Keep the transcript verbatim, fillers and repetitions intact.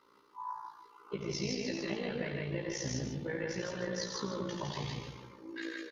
It is used as anti-arrhythmic medicine, whereas known as sclerotonic.